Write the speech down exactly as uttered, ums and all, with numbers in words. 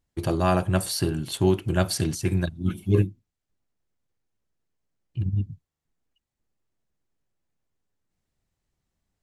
ويطلع لك نفس الصوت بنفس السيجنال والفورم.